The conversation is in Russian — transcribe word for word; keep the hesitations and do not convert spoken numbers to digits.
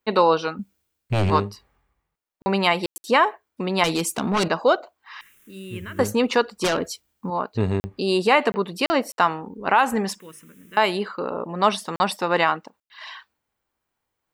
не должен. Угу. Вот. У меня есть я, у меня есть там мой доход, и угу. надо с ним что-то делать. Вот. Угу. И я это буду делать там разными способами, да, их множество-множество вариантов.